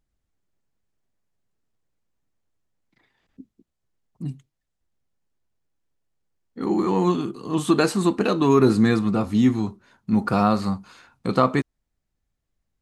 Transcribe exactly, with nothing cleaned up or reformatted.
Eu, eu, eu sou dessas operadoras mesmo, da Vivo, no caso. Eu tava